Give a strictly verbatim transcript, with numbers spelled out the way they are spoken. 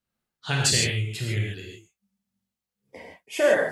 hunting community? Sure.